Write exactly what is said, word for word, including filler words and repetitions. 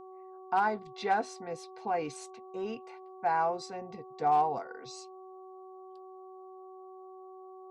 I've just misplaced eight thousand dollars.